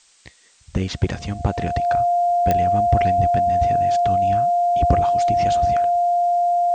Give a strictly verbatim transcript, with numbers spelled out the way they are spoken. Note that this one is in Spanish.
De inspiración patriótica, peleaban por la independencia de Estonia y por la justicia social.